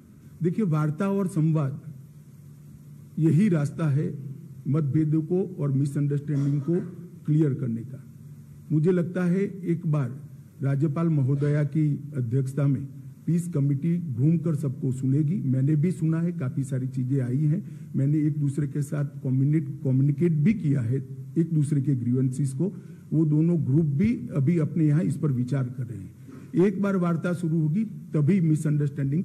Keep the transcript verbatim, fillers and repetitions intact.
देखिए, वार्ता और संवाद यही रास्ता है मतभेदों को और मिसअंडरस्टैंडिंग को क्लियर करने का। मुझे लगता है एक बार राज्यपाल महोदया की अध्यक्षता में पीस कमेटी घूमकर सबको सुनेगी। मैंने भी सुना है, काफी सारी चीजें आई हैं। मैंने एक दूसरे के साथ कम्युनिकेट भी किया है, एक दूसरे के ग्रीवेंसेस को। वो दोनों ग्रुप भी अभी अपने यहाँ इस पर विचार कर रहे हैं। एक बार वार्ता शुरू होगी तभी मिसअंडरस्टैंडिंग